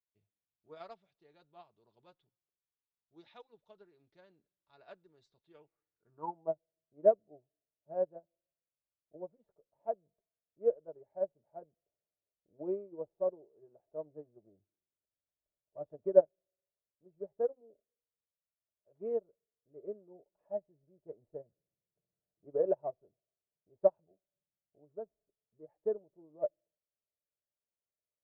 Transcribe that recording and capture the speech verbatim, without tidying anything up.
ويعرفوا احتياجات بعض ورغباتهم، ويحاولوا بقدر الامكان على قد ما يستطيعوا ان هم يلبوا هذا. ومفيش حد يقدر يحاسب حد ويوصله للاحترام زي الزبون، وعشان كده مش بيحترموا غير لانه حاسس بيه كانسان. يبقى ايه اللي حاصل؟ يصاحبه ومش بس بيحترمه طول الوقت،